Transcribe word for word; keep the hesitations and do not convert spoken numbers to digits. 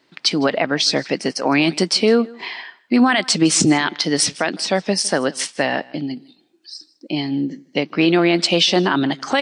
to whatever surface it's oriented to. We want it to be snapped to this front surface, so it's the in the in the green orientation. I'm going to click.